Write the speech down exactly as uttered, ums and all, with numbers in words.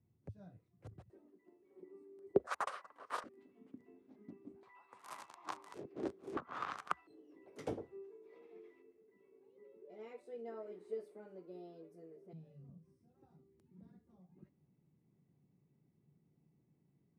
Shut it. And actually, no, it's just from the games and the things.